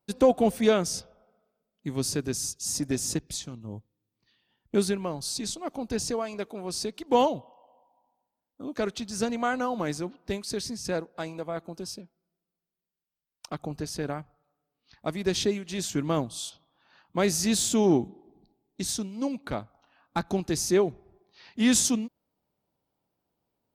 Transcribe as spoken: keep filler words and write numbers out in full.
depositou confiança e você se decepcionou. Meus irmãos, se isso não aconteceu ainda com você, que bom. Eu não quero te desanimar não, mas eu tenho que ser sincero, ainda vai acontecer. Acontecerá. A vida é cheia disso, irmãos. Mas isso, isso nunca aconteceu. Isso